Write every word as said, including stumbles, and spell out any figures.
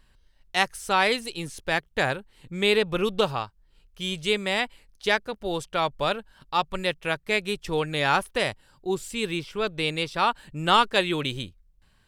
Exercise inspector मेरे विरुद्ध हा की जे में चैक्कपोस्टा पर अपने ट्रकै गी छोड़ने आस्तै उस्सी रिश्वत देने शा नांह् करी ओड़ी ही।